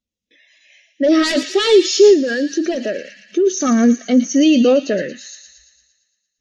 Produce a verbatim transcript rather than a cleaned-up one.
They had five children together, two sons and three daughters.